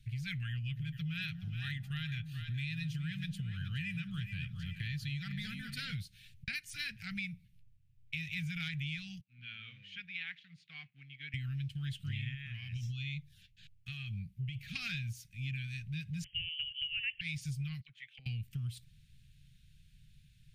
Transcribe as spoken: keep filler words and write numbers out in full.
Like you said, while you're looking at the map, or while you're trying to manage your inventory, or any number of things, okay? So you got to be on your toes. That said, I mean, is, is it ideal? No. Should the action stop when you go to your inventory screen? Yes. Probably. Um, because, you know, th- th- this face is not what you call first